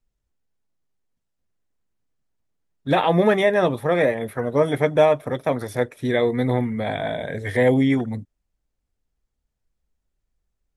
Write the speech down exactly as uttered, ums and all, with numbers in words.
لا عموما يعني انا بتفرج، يعني في رمضان اللي فات ده اتفرجت على مسلسلات كتير قوي، منهم آه، الغاوي ومن